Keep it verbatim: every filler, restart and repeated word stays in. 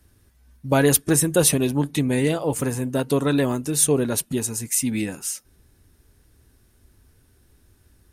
Varias presentaciones multimedia ofrecen datos relevantes sobre las piezas exhibidas.